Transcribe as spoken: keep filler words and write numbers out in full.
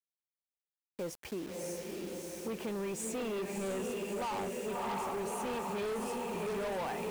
His peace. We can receive His love. We can receive His joy.